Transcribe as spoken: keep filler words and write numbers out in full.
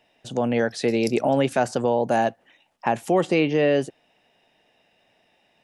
Festival in New York City, the only festival that had four stages.